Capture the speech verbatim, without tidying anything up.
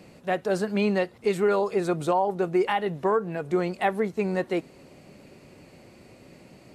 That doesn't mean that Israel is absolved of the added burden of doing everything that they